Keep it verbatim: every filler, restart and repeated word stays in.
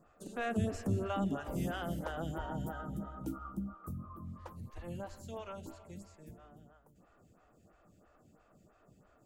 pero es la mañana, entre las horas que se van.